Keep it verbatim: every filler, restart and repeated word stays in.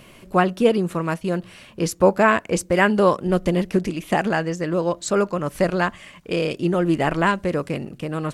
Cualquier información es poca, esperando no tener que utilizarla, desde luego, solo conocerla eh, y no olvidarla, pero que, que no nos